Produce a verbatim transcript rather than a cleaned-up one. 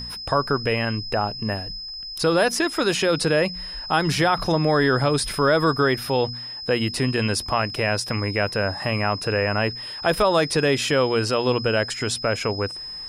parker band dot net. So that's it for the show today. I'm Jacques Lamour, your host, forever grateful that you tuned in this podcast and we got to hang out today. And I, I felt like today's show was a little bit extra special with